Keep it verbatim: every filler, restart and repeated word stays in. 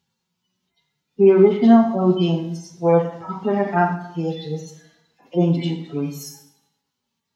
The original Odeons were the popular amphitheatres of ancient Greece.